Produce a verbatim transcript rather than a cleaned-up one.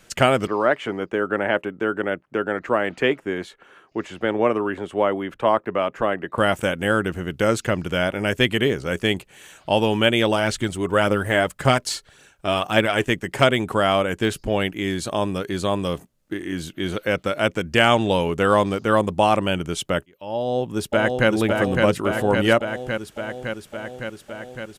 It's kind of the direction that they're going to have to they're going to they're going to try and take this, which has been one of the reasons why we've talked about trying to craft that narrative if it does come to that, and I think it is. I think although many Alaskans would rather have cuts, uh, I, I think the cutting crowd at this point is on the is on the is is at the at the down low. They're on the they're on the bottom end of the spectrum. All this backpedaling from the budget reform. Yep. Backpedal, backpedal, backpedal, backpedal, backpedal.